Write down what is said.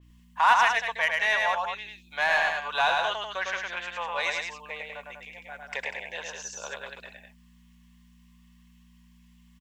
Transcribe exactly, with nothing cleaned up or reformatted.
हाँ संडे को बैठते हैं और मैं बुला लो क्वेश्चन को वही स्कूल का ये देखेंगे बात करेंगे।